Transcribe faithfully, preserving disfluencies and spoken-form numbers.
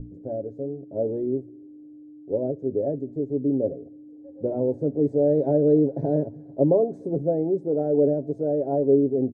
Patterson, I leave, well, actually, the adjectives would be many, but I will simply say I leave, I, amongst the things that I would have to say, I leave in